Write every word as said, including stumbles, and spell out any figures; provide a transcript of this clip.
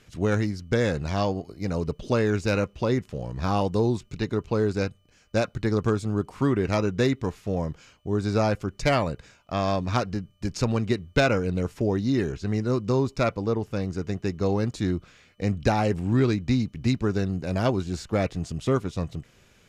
where he's been, how, you know, the players that have played for him, how those particular players that that particular person recruited, how did they perform? Where's his eye for talent? Um, how did did someone get better in their four years? I mean, th those type of little things I think they go into and dive really deep, deeper than, and I was just scratching some surface on some